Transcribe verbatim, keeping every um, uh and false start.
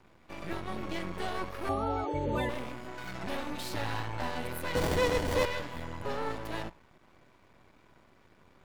容颜都枯萎，留下爱在世间不断。